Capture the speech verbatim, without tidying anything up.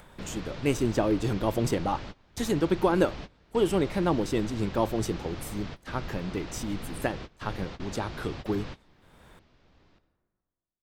是的，内线交易就很高风险吧？这些人都被关了，或者说你看到某些人进行高风险投资，他可能得妻离子散，他可能无家可归。